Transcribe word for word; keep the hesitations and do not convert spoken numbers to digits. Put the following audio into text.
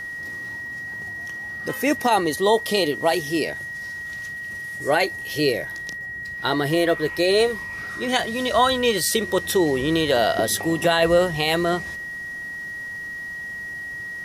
The fuel pump is located right here. Right here. I'm ahead of the game. You have you need all you need is a simple tool. You need a, a screwdriver, hammer.